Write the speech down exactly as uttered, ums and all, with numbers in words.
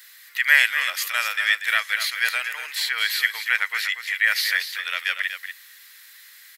Di Mello la strada diventerà verso via D'Annunzio e si completa così il riassetto della viabilità.